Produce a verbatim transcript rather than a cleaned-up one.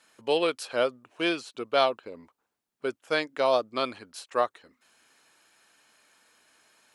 Bullets had whizzed about him, but thank God none had struck him.